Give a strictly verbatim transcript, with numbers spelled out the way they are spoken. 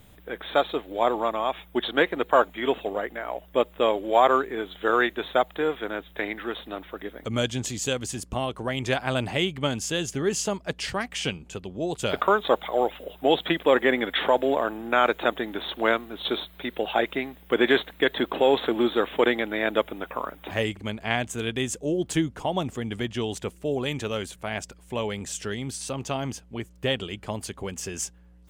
excessive water runoff, which is making the park beautiful right now. But the water is very deceptive and it's dangerous and unforgiving. Emergency Services Park Ranger Alan Hageman says there is some attraction to the water. The currents are powerful. Most people that are getting into trouble are not attempting to swim. It's just people hiking, but they just get too close, they lose their footing, and they end up in the current. Hageman adds that it is all too common for individuals to fall into those fast-flowing streams, sometimes with deadly consequences.